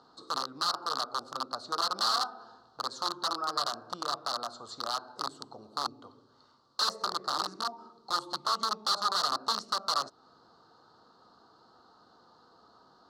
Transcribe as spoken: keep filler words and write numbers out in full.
en el marco de la confrontación armada resultan una garantía para la sociedad en su conjunto. Este mecanismo constituye un paso garantista para